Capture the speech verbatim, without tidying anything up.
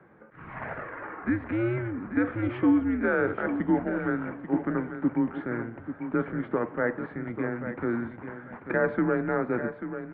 This game definitely shows me that I have to go home and open up the books and definitely start practicing again, because Castle right now is at its